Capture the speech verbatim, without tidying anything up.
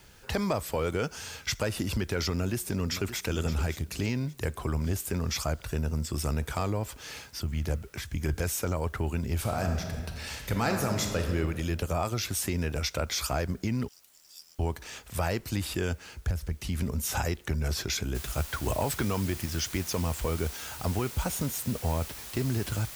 September-Folge spreche ich mit der Journalistin und Schriftstellerin Heike Kleen, der Kolumnistin und Schreibtrainerin Susanne Karloff sowie der Spiegel-Bestseller-Autorin Eva Allenstedt. Gemeinsam sprechen wir über die literarische Szene der Stadt, schreiben in weibliche Perspektiven und zeitgenössische Literatur. Aufgenommen wird diese Spätsommerfolge am wohl passendsten Ort, dem Literatur.